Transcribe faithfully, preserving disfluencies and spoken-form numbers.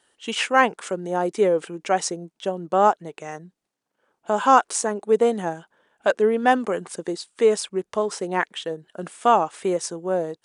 She shrank from the idea of addressing John Barton again. Her heart sank within her at the remembrance of his fierce repulsing action and far fiercer words.